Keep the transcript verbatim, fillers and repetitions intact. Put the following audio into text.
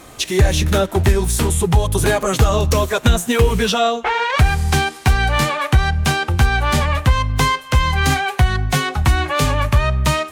Ящик накупил, всю субботу зря прождал, только от нас не убежал.